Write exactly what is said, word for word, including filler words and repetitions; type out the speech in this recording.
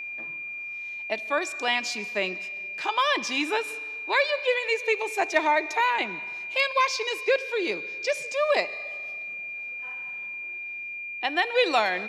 At first glance, you think, come on, Jesus, why are you giving these people such a hard time? Hand washing is good for you. Just do it. And then we learn